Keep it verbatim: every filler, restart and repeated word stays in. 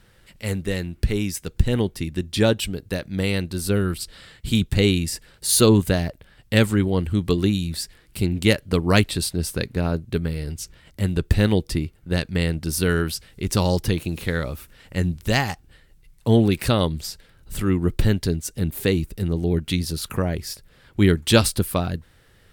and then pays the penalty, the judgment that man deserves, he pays so that everyone who believes can get the righteousness that God demands and the penalty that man deserves. It's all taken care of. And that only comes through repentance and faith in the Lord Jesus Christ. We are justified